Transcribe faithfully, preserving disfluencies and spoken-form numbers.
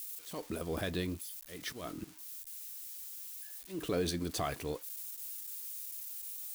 Top level heading H one. Enclosing the title